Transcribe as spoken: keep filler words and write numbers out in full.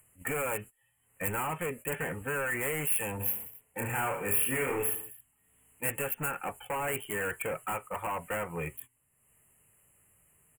good and all the different variations in how it's used, it does not apply here to alcohol beverage.